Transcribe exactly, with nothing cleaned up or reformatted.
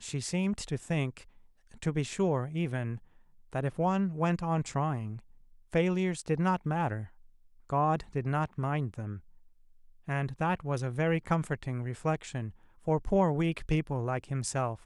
She seemed to think, to be sure even, that if one went on trying, failures did not matter, God did not mind them, and that was a very comforting reflection for poor weak people like himself.